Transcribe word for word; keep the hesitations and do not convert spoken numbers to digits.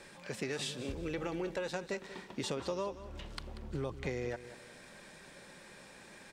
Es decir, es un libro muy interesante y sobre todo lo que